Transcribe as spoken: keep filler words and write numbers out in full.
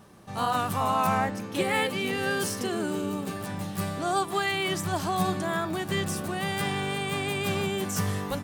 are hard to get used to. Love weighs the whole down with its weight.